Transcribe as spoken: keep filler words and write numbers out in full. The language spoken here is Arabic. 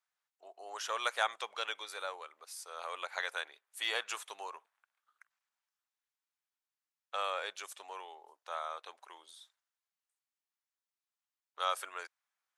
ومش هقول لك يا عم توب جان الجزء الاول، بس هقول لك حاجه تانية، في ايدج اوف تومورو. اه ايدج اوف تومورو بتاع توم كروز. اه فيلم لذيذ.